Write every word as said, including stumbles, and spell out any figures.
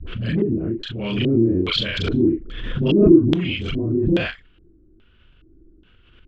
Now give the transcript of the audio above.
At midnight, while the young man was fast asleep, the leopard breathed upon his back.